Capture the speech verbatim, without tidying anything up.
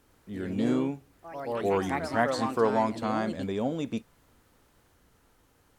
you're new, or, or you've been practicing for a long time, and they only be